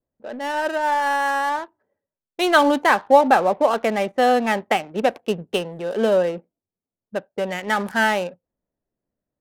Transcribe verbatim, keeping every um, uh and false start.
ก็น่ารัก นี่น้องรู้จักพวกแบบว่าพวก Organizer งานแต่งที่แบบเก่ง ๆ เยอะเลย แบบจะแนะนำให้